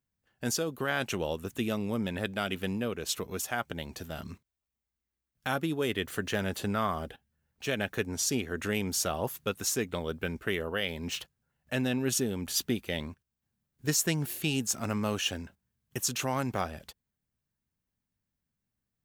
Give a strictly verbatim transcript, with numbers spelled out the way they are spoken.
and so gradual that the young women had not even noticed what was happening to them. Abby waited for Jenna to nod. Jenna couldn't see her dream self, but the signal had been prearranged, and then resumed speaking. "This thing feeds on emotion. It's drawn by it."